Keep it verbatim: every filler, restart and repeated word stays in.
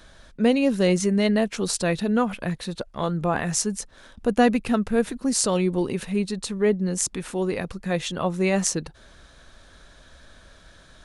Many of these in their natural state are not acted on by acids, but they become perfectly soluble if heated to redness before the application of the acid.